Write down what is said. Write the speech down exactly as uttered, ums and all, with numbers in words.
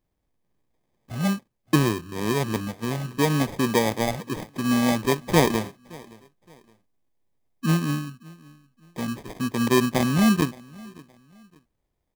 Iya bener ya, dia ngisi daerah istimewa Jogja ya. Mm-mm. Dan sistem pemerintahnya juga